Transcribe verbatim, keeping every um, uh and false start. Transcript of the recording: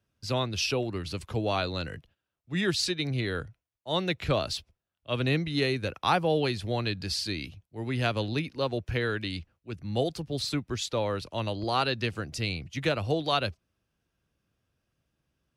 is on the shoulders of Kawhi Leonard. We are sitting here on the cusp of an N B A that I've always wanted to see, where we have elite-level parity with multiple superstars on a lot of different teams. You got a whole lot of